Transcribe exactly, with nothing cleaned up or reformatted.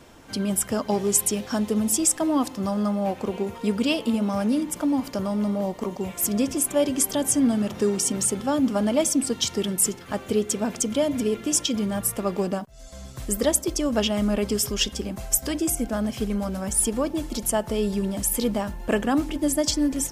Тюменской области, Ханты-Мансийскому автономному округу, Югре и Ямало-Ненецкому автономному округу. Свидетельство о регистрации номер Т У семьдесят два две тысячи семьсот четырнадцать от третьего октября две тысячи двенадцатого года. Здравствуйте, уважаемые радиослушатели! В студии Светлана Филимонова. Сегодня тридцатое июня, среда. Программа предназначена для